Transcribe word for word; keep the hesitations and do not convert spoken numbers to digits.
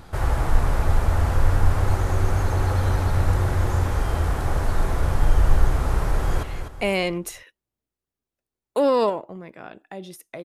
And oh, oh my god, I just I